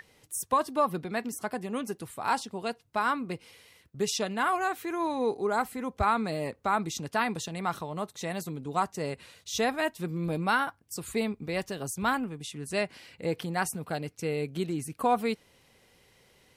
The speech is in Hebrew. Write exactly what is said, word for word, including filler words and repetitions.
צפות בו, ובאמת משחק הדיינות זה תופעה שקורית פעם ב... בשנה, אולי אפילו, אולי אפילו פעם, פעם בשנתיים, בשנים האחרונות, כשאין איזו מדורת שבט, ובמה צופים ביתר הזמן, ובשביל זה כינסנו כאן את גילי איזיקוביץ'.